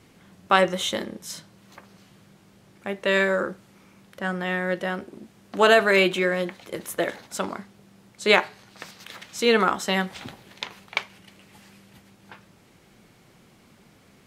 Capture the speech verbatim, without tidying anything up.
by the shins. Right there, or down there, or down, whatever age you're in, it's there somewhere. So yeah, see you tomorrow, Sam.